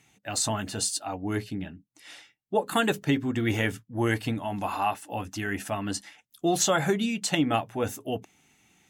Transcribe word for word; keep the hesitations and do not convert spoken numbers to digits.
our scientists are working in. What kind of people do we have working on behalf of dairy farmers? Also, who do you team up with or